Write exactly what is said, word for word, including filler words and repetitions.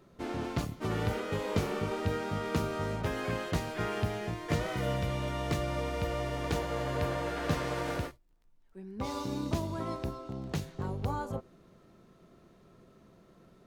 Remember when I was a